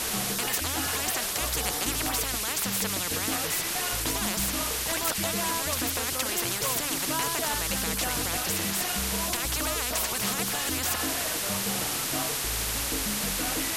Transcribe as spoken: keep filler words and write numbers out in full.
And it's all priced at fifty to eighty percent less than similar brands. Plus, Quince only works with factories that use safe and ethical manufacturing practices. Vacuum X with high quality of